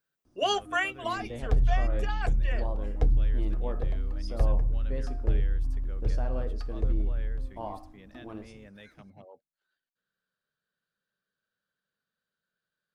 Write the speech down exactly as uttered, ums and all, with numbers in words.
Wolfring lights are fantastic! While they're in orbit. So basically, the satellite is going to be off when it's and they come help.